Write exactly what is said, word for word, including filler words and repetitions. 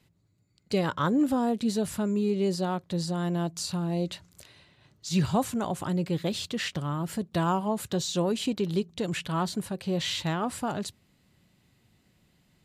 Der Anwalt dieser Familie sagte seinerzeit, sie hoffen auf eine gerechte Strafe, darauf, dass solche Delikte im Straßenverkehr schärfer als